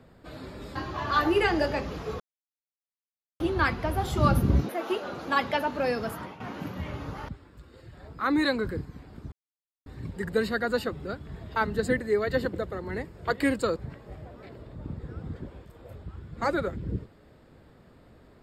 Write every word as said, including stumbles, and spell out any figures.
आम्ही रंगकर्ते ही नाटकाचा शो असतो, साठी नाटकाचा प्रयोग असतो। आम्ही रंगकर्ते दिग्दर्शकाचा शब्द हा आमच्यासाठी देवाच्या शब्दाप्रमाणे अखेरचा। हा दादा